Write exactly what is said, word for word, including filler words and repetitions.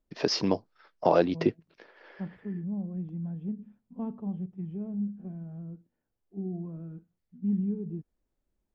facilement, en Oui, réalité. absolument, oui, j'imagine. Moi, quand j'étais jeune, euh, au euh, milieu des